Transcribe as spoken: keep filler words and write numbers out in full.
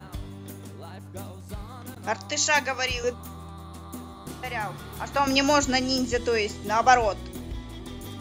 Артыша говорил и повторял. А что, мне можно ниндзя, то есть наоборот?